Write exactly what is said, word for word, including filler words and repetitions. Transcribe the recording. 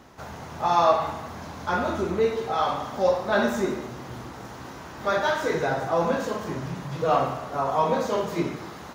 Um, I'm going to make um call. Now listen. My tax says that I'll make something. Um, I'll make something